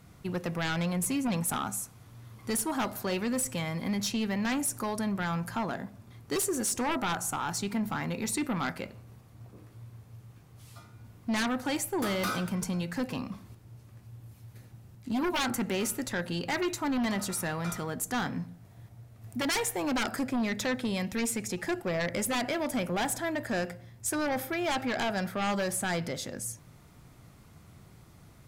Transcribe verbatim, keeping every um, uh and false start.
with the browning and seasoning sauce. This will help flavor the skin and achieve a nice golden brown color. This is a store-bought sauce you can find at your supermarket. Now replace the lid and continue cooking. You will want to baste the turkey every twenty minutes or so until it's done. The nice thing about cooking your turkey in three sixty cookware is that it will take less time to cook, so it will free up your oven for all those side dishes.